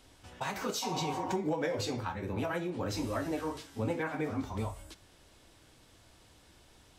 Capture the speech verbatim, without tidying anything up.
我还特庆幸说中国没有信用卡这个东西，要不然以我的性格，而且那时候我那边还没有什么朋友。